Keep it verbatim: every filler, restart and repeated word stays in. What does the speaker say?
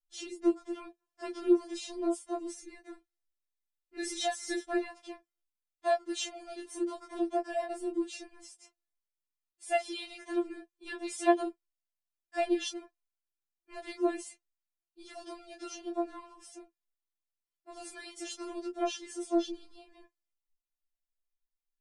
через дом, который, который вытащил на славу света. Но сейчас все в порядке. Так почему на лице доктора такая озабоченность? Софья Викторовна, я присяду. Конечно. Напряглась. Его дом мне тоже не понравился. Вы знаете, что роды прошли с осложнениями.